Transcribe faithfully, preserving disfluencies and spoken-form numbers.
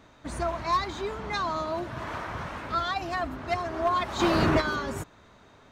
So as you know, I have been watching uh,